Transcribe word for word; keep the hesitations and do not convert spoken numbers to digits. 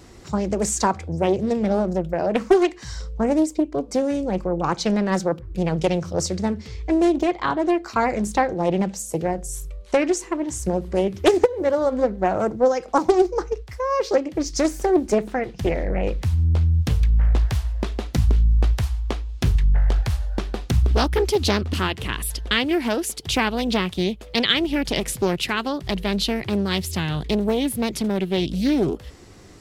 point that was stopped right in the middle of the road. We're like, what are these people doing? Like, we're watching them as we're, you know, getting closer to them. And they get out of their car and start lighting up cigarettes. They're just having a smoke break in the middle of the road. We're like, oh my gosh, like, it's just so different here, right? Welcome to Jump Podcast. I'm your host, Traveling Jackie, and I'm here to explore travel, adventure, and lifestyle in ways meant to motivate you